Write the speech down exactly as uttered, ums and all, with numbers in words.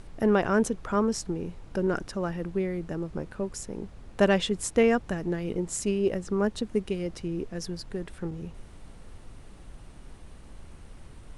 and my aunts had promised me, though not till I had wearied them of my coaxing, that I should stay up that night and see as much of the gaiety as was good for me.